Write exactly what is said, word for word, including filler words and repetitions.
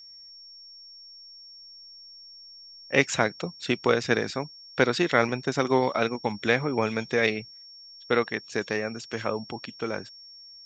Exacto, sí puede ser eso, pero sí, realmente es algo, algo complejo. Igualmente ahí espero que se te hayan despejado un poquito las